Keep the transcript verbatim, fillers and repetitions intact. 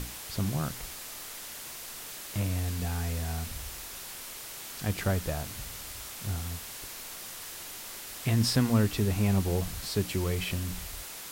some work. And I uh, I tried that. Uh, and similar to the Hannibal situation,